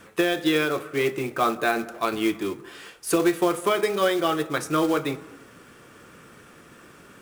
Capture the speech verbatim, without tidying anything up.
third year of creating content on YouTube. So before further going on with my snowboarding